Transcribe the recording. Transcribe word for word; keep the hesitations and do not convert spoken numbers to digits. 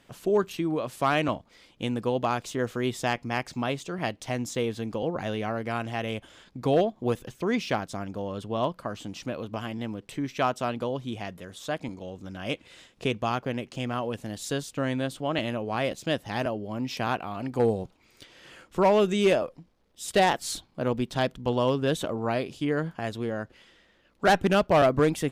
four two final. In the goal box here for E S A C, Max Meister had ten saves in goal. Riley Aragon had a goal with three shots on goal as well. Carson Schmidt was behind him with two shots on goal. He had their second goal of the night. Cade Bachman came out with an assist during this one, and Wyatt Smith had a one shot on goal. For all of the uh, stats that'll be typed below this right here as we are wrapping up our Brinks